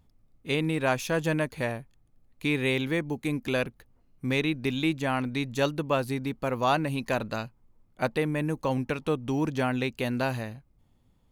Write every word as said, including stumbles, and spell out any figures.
ਇਹ ਨਿਰਾਸ਼ਾਜਨਕ ਹੈ ਕਿ ਰੇਲਵੇ ਬੁਕਿੰਗ ਕਲਰਕ ਮੇਰੀ ਦਿੱਲੀ ਜਾਣ ਦੀ ਜਲਦਬਾਜ਼ੀ ਦੀ ਪਰਵਾਹ ਨਹੀਂ ਕਰਦਾ ਅਤੇ ਮੈਨੂੰ ਕਾਊਂਟਰ ਤੋਂ ਦੂਰ ਜਾਣ ਲਈ ਕਹਿੰਦਾ ਹੈ।